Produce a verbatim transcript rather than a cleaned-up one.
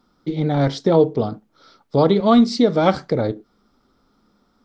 en 'n herstelplan. Waar die A N C wegkruip,